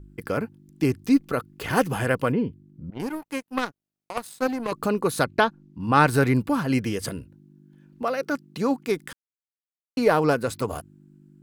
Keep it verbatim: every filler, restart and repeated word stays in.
Baker त्यति प्रख्यात भएर पनि मेरो केकमा असली मक्खनको सट्टा मार्जरिन पो हालिदिएछन्। मलाई त त्यो केक खानै आउला जस्तो भयो।